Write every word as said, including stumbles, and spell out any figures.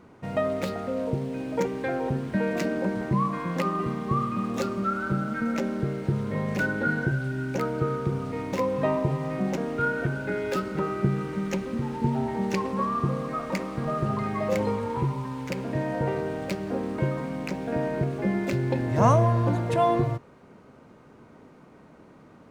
On the drum